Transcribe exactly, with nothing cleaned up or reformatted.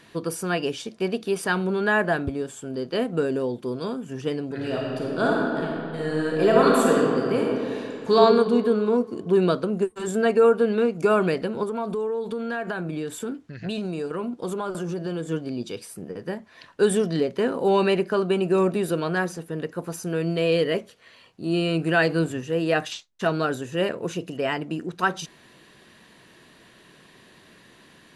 odasına geçtik. Dedi ki sen bunu nereden biliyorsun dedi böyle olduğunu, Zühre'nin bunu yaptığını. Ee, elemanım söyledi dedi. Kulağınla duydun mu? Duymadım. Gözünle gördün mü? Görmedim. O zaman doğru olduğunu nereden biliyorsun? Hı hı. Bilmiyorum. O zaman Zühre'den özür dileyeceksin dedi. Özür diledi. O Amerikalı beni gördüğü zaman her seferinde kafasını önüne eğerek "İyi- günaydın Zühre, iyi akşamlar Zühre." O şekilde yani bir utanç